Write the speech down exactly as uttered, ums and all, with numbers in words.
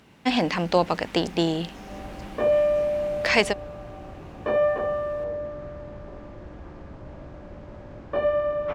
เห็นทำตัวปกติดีใครจะ